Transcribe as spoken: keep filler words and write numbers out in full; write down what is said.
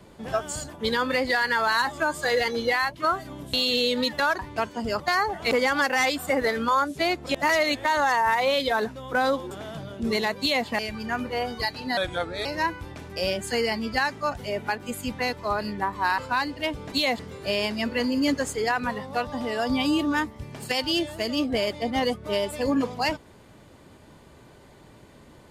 Mi nombre es Joana Basso, soy de Anillaco y mi torta, tortas de hoja, se llama Raíces del Monte, que está dedicado a ello, a los productos de la tierra. Eh, mi nombre es Janina de la Vega, eh, soy de Anillaco, eh, participé con las hojaldres. Eh, mi emprendimiento se llama Las Tortas de Doña Irma. Feliz, feliz de tener este segundo puesto.